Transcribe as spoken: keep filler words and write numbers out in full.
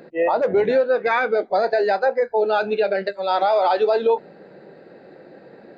हाँ तो वीडियो से क्या है, पता चल जाता है कि कौन आदमी क्या घंटे चला रहा है और आजू बाजू लोग